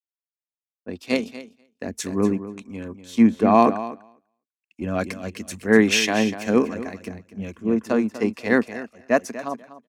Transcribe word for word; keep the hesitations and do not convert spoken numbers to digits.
Like, "Hey, that's a really, you know, cute dog. You know, like like, it's a very shiny coat, like, I can, you know, really tell you take care of that." Like, that's a compliment.